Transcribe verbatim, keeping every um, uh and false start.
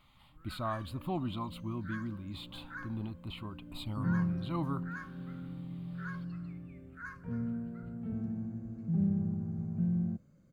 Besides, the full results will be released the minute the short ceremony is over.